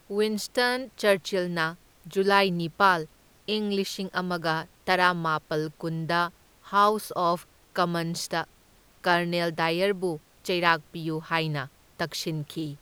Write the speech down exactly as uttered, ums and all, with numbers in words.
Winston ꯆꯔꯆꯤꯜꯅ July ꯅꯤꯄꯥꯜ, ꯢꯪ ꯂꯤꯁꯤꯡ ꯑꯃꯒ ꯇꯔꯥꯃꯥꯄꯜ ꯀꯨꯟꯗ ꯍꯥꯎꯁ ꯑꯣꯐ ꯀꯝꯃꯟꯁꯇ ꯀꯔꯅꯦꯜ ꯗꯥꯏꯌꯔꯕꯨ ꯆꯩꯔꯥꯛ ꯄꯤꯌꯨ ꯍꯥꯏꯅ ꯇꯛꯁꯤꯟꯈꯤ꯫